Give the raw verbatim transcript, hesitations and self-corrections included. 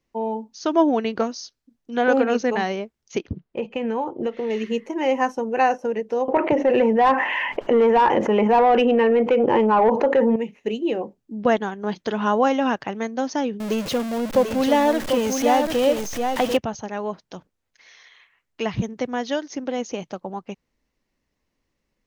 Oh, Somos únicos. No lo conoce único. nadie. Sí. Es que no, lo que me dijiste me deja asombrada, sobre todo porque se les da, les da, se les daba originalmente en, en agosto, que es un mes frío. Bueno, nuestros abuelos acá en Mendoza hay un dicho muy Dicho popular muy que decía popular que que decía hay que que pasar agosto. La gente mayor siempre decía esto, como que